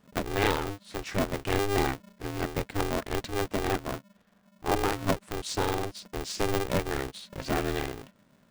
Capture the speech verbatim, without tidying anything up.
But now, since you're again there, and have become more intimate than ever, all my hope from silence and seeming ignorance is at an end.